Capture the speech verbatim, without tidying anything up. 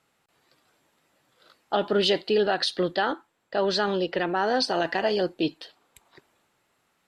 El projectil va explotar, causant-li cremades a la cara i el pit.